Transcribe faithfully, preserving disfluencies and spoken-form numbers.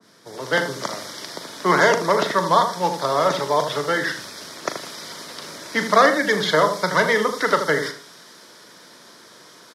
or Wegener, who had most remarkable powers of observation. He prided himself that when he looked at a patient,